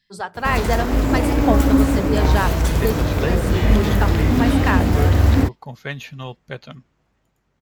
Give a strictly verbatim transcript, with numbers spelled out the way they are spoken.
Anos atrás era muito mais em conta você viajar. Hoje está muito mais caro. Conventional pattern.